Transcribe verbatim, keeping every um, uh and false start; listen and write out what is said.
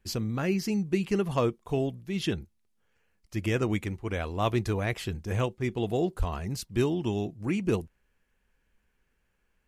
this amazing beacon of hope called Vision. Together we can put our love into action to help people of all kinds build or rebuild.